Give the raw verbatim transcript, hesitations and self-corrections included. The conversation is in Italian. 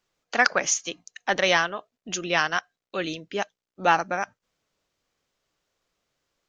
Tra questi: Adriano, Giuliana, Olimpia, Barbara.